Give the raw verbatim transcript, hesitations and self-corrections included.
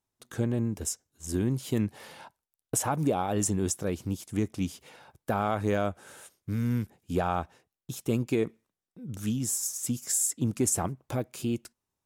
können, das Söhnchen. Das haben wir alles in Österreich nicht wirklich. Daher, mh, ja, ich denke, wie es sich im Gesamtpaket